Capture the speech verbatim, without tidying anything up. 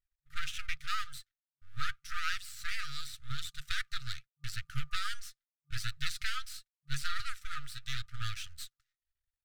The question becomes, what drives sales most effectively? Is it coupons? Is it discounts? Is it other forms of deal promotions?